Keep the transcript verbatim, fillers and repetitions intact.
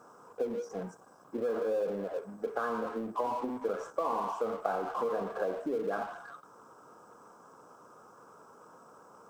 For instance, we were um, defined incomplete response by current criteria.